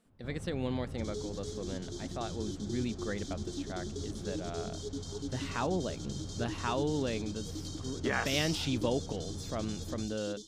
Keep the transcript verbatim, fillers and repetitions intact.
If I could say one more thing about Goldust Woman, I thought what was really great about this track is that uh, the howling, the howling, the, yes. the banshee vocals from from the